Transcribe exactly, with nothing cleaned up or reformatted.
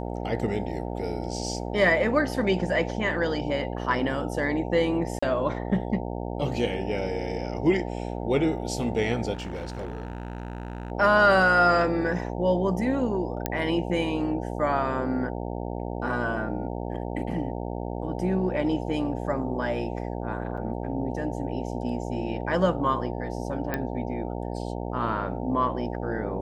I commend you because yeah, it works for me because I can't really hit high notes or anything. So okay, yeah, yeah, yeah. Who do you, what are some bands that you guys cover? Um, well, we'll do anything from um, we'll do anything from like um, I mean, we've done some A C D C. I love Motley Crue, so sometimes we do um Motley Crue.